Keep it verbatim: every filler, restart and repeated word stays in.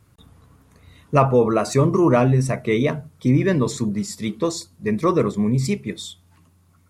La población rural es aquella que vive en los subdistritos dentro de los municipios.